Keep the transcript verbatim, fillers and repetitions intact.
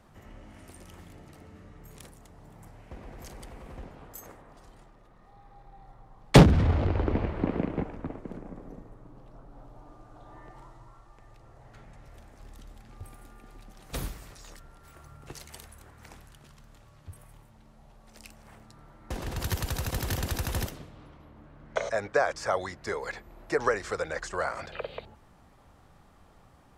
And that's how we do it. Get ready for the next round.